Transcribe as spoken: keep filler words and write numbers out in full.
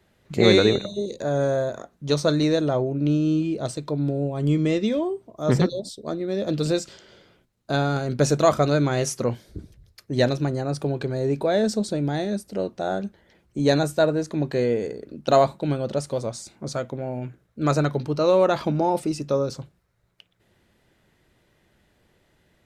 Dímelo, dímelo. Que eh, yo salí de la uni hace como año y medio, hace Ujú. dos, año y medio. Entonces ah, empecé trabajando de maestro. Y ya en las mañanas como que me dedico a eso, soy maestro, tal. Y ya en las tardes como que trabajo como en otras cosas. O sea, como más en la computadora, home office y todo eso.